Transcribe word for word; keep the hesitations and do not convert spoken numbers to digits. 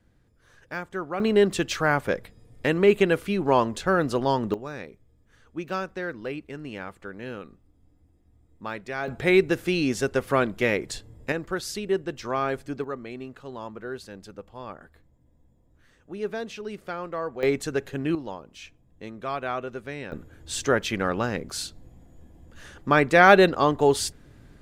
After running into traffic and making a few wrong turns along the way, we got there late in the afternoon. My dad paid the fees at the front gate and proceeded the drive through the remaining kilometers into the park. We eventually found our way to the canoe launch and got out of the van, stretching our legs. My dad and uncle